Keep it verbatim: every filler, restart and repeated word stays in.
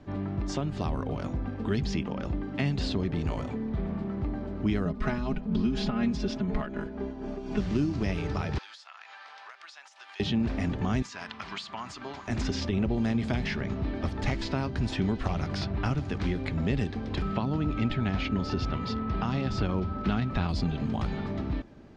sunflower oil, grapeseed oil, and soybean oil. We are a proud Blue Sign System partner. The Blue Way by Blue Sign represents the vision and mindset of responsible and sustainable manufacturing of textile consumer products, out of that we are committed to following international systems I S O nine thousand one.